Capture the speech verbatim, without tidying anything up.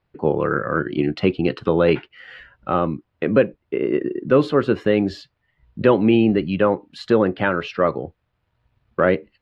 or, or, you know, taking it to the lake. Um, but uh, those sorts of things don't mean that you don't still encounter struggle, right?